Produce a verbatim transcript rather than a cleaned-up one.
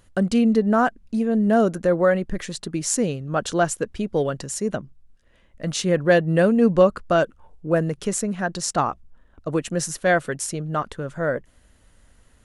Undine did not even know that there were any pictures to be seen, much less that people went to see them. And she had read no new book but When the Kissing Had to Stop, of which Missus Fairford seemed not to have heard.